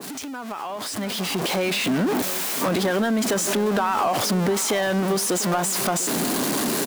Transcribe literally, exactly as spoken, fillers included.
Thema war auch Snackification und ich erinnere mich, dass du da auch so ein bisschen wusstest, was, was